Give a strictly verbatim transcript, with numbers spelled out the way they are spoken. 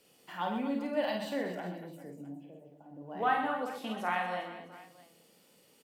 how you would do it. I'm sure, I mean, it's Disney, I'm sure they'd find a way. Well, I know with Kings Island,